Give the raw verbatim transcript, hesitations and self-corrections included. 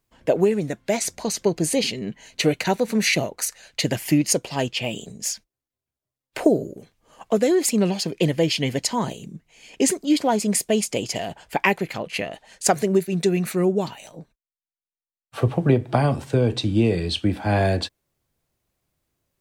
that we're in the best possible position to recover from shocks to the food supply chains. Paul, although we've seen a lot of innovation over time, isn't utilising space data for agriculture something we've been doing for a while? For probably about thirty years, we've had